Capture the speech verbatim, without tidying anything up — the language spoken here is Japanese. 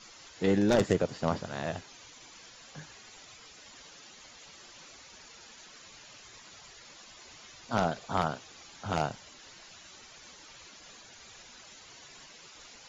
えらい生活してましたね。はい、はい、はい。